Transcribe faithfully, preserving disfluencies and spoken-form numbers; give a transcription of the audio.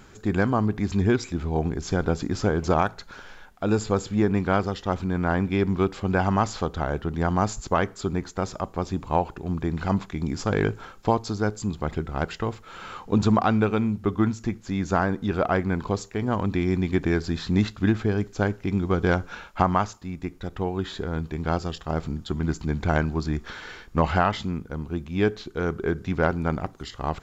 Das Dilemma mit diesen Hilfslieferungen ist ja, dass Israel sagt, alles, was wir in den Gazastreifen hineingeben, wird von der Hamas verteilt. Und die Hamas zweigt zunächst das ab, was sie braucht, um den Kampf gegen Israel fortzusetzen, zum Beispiel Treibstoff. Und zum anderen begünstigt sie seine, ihre eigenen Kostgänger. Und derjenige, der sich nicht willfährig zeigt gegenüber der Hamas, die diktatorisch äh, den Gazastreifen, zumindest in den Teilen, wo sie noch herrschen, ähm, regiert, äh, die werden dann abgestraft.